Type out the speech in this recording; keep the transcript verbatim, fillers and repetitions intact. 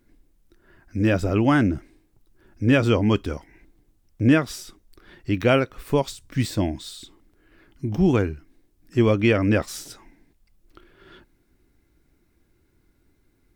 Nerzh a loin, Nerzh ur moteur. Nerzh égale force puissance. Gourel e oa ger nerzh.